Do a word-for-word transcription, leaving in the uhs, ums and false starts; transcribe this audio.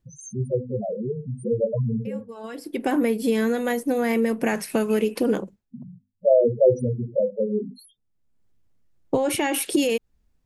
Eu gosto de parmegiana, mas não é meu prato favorito, não. Poxa, acho que